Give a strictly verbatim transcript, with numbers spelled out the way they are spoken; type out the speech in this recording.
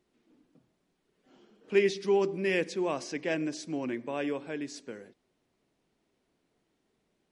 Please draw near to us again this morning by your Holy Spirit.